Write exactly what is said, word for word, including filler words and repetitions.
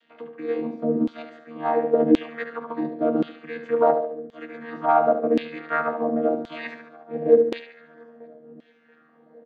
Crianças espinhais da região metropolitana de Curitiba, organizada para evitar aglomerações.